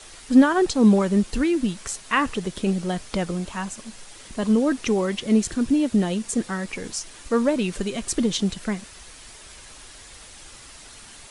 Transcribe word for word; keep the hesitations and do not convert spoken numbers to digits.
It was not until more than three weeks after the king had left Devlen Castle that Lord George and his company of knights and archers were ready for the expedition to France.